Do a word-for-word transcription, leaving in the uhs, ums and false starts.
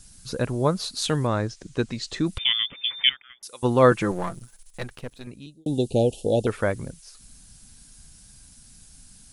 at once surmised that these two fragments of a larger one, and kept an eager lookout for other fragments.